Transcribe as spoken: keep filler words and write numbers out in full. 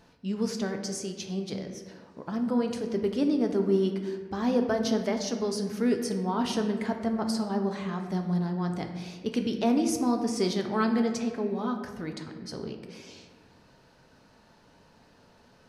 you will start to see changes. Or I'm going to, at the beginning of the week, buy a bunch of vegetables and fruits and wash them and cut them up so I will have them when I want them. It could be any small decision, or I'm going to take a walk three times a week.